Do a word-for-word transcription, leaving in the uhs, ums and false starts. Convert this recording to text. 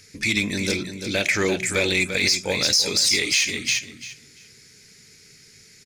competing in the Latrobe Valley Baseball Association.